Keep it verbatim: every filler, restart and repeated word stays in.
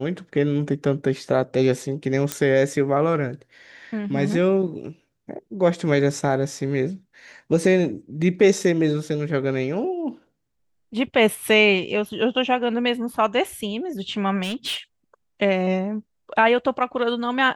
muito, porque ele não tem tanta estratégia assim que nem o C S e o Valorant. Mas Uhum. eu gosto mais dessa área assim mesmo. Você, de P C mesmo, você não joga nenhum? De P C, eu, eu tô jogando mesmo só The Sims ultimamente. É, aí eu tô procurando não me, a-